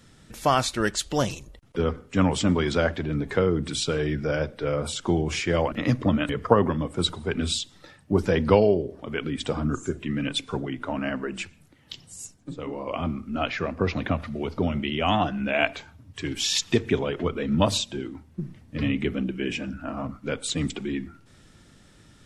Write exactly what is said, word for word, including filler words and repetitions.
Foster explained. The General Assembly has acted in the code to say that uh, schools shall implement a program of physical fitness with a goal of at least one hundred fifty minutes per week on average. So uh, I'm not sure I'm personally comfortable with going beyond that to stipulate what they must do in any given division. Uh, that seems to be